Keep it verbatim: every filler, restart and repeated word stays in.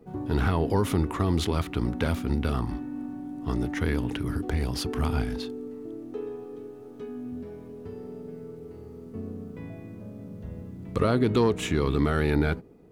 and how orphan crumbs left him deaf and dumb on the trail to her pale surprise. Braggadocio, the marionette,